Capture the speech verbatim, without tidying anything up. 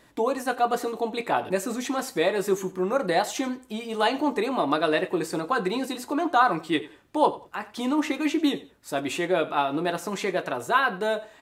Torres acaba sendo complicada. Nessas últimas férias eu fui pro Nordeste e, e lá encontrei uma, uma galera que coleciona quadrinhos e eles comentaram que, pô, aqui não chega gibi, sabe? Chega, a numeração chega atrasada,